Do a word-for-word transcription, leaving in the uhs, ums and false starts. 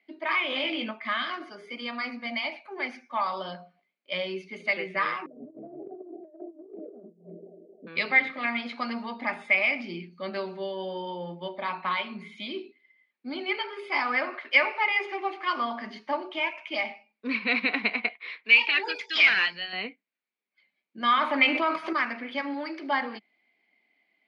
E para ele, no caso, seria mais benéfico uma escola é, especializada? Hum. Eu, particularmente, quando eu vou para a sede, quando eu vou, vou para a P A I em si, menina do céu, eu, eu pareço que eu vou ficar louca de tão quieto que é. Nem é tá acostumada, quieto. Né? Nossa, nem tô acostumada, porque é muito barulho.